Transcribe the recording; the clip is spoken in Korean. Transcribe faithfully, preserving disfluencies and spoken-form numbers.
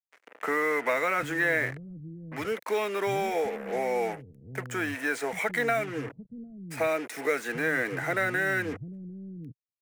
그 마가라 중에 문건으로 어, 특조위기에서 확인한 사안 두 가지는 하나는